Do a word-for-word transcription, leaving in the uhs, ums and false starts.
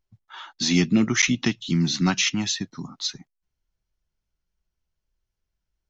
Zjednodušíte tím značně situaci.